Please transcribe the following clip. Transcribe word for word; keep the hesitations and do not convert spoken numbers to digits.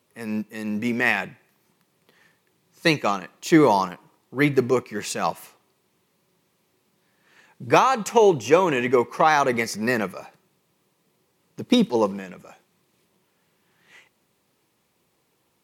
and, and be mad. Think on it. Chew on it. Read the book yourself. God told Jonah to go cry out against Nineveh, the people of Nineveh.